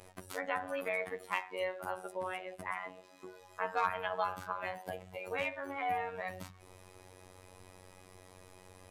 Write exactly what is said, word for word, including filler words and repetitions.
we're definitely very protective of the boys, and I've gotten a lot of comments like stay away from him, and